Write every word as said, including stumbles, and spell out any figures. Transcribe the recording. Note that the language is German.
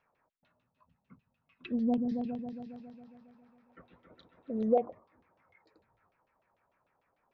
sechs, sechs,